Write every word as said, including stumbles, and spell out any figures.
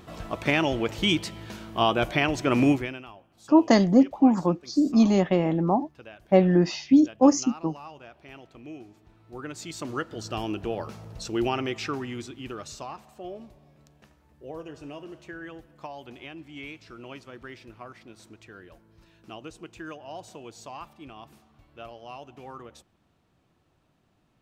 Quand elle découvre qui il est réellement, elle le fuit aussitôt. Or there's another material called an N V H or noise vibration harshness material. Now this material also is soft enough that will allow the door to expand.